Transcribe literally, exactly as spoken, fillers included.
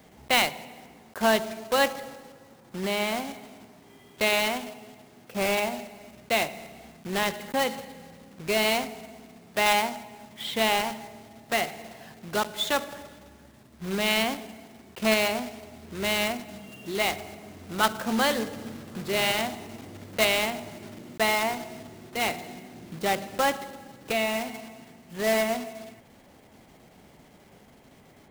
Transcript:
टे खटपट ने टे खे टे नटखट गे पे शे पे गपशप में खे में ले मखमल जे ते पे ते झटपट के रे